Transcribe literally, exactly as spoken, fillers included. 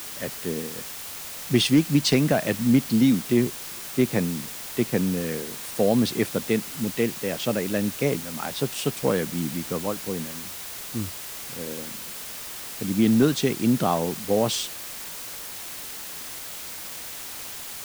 at øh, hvis vi ikke vi tænker, at mit liv, det, det kan, det kan øh, formes efter den model der, så er der et eller andet galt med mig, så, så tror jeg, at vi, vi gør vold på hinanden. Mm. Øh, fordi vi er nødt til at inddrage vores